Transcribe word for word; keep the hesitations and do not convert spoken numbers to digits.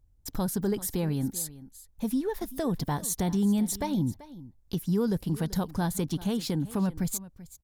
Possible experience. Have you ever thought about studying in Spain? If you're looking for a top-class education from a prestigious